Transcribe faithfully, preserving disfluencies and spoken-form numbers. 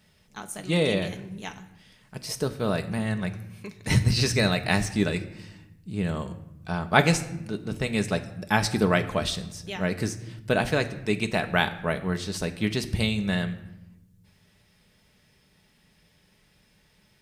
outside yeah. looking in. Yeah. I just still feel like, man, like they're just gonna like ask you like, you know, um, I guess the, the thing is like ask you the right questions, yeah. right? Because, but I feel like they get that rap, right? Where it's just like, you're just paying them